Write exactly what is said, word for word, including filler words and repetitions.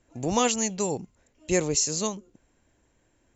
бумажный дом первый сезон